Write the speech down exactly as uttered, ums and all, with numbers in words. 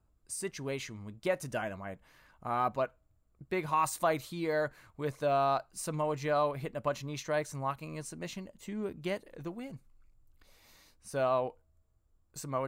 situation when we get to Dynamite. Uh, but big Haas fight here with uh, Samoa Joe hitting a bunch of knee strikes and locking in submission to get the win. So Samoa